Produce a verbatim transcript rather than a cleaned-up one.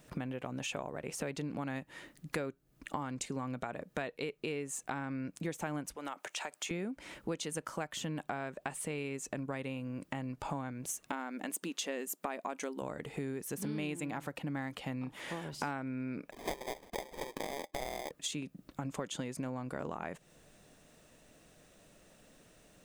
recommended on the show already, so I didn't want to go on too long about it, but it is um, Your Silence Will Not Protect You, which is a collection of essays and writing and poems um, and speeches by Audre Lorde, who is this amazing mm. African-American. Um, she unfortunately is no longer alive.